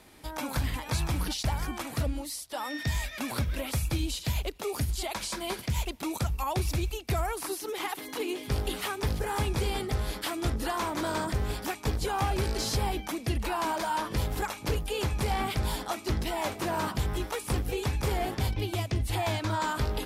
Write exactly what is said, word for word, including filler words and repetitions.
Brauche Hash, brauche Stecher, brauche Mustang. Brauche Prestige, ich brauche das Checkschnitt. Ich brauche alles wie die Girls aus dem Heftli. Ich hab ne Freundin, hab no Drama. Wegen der Joy und der Shape und der Gala. Frag Brigitte oder Petra, die wissen weiter bei jedem Thema.